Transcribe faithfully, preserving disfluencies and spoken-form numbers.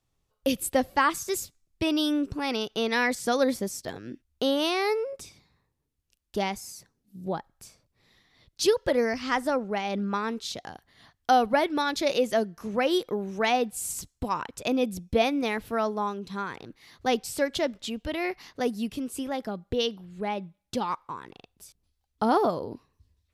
It's the fastest spinning planet in our solar system. And guess what? Jupiter has a red mancha. A red mancha is a great red spot, and it's been there for a long time. Like, search up Jupiter, like, you can see, like, a big red dot on it. Oh,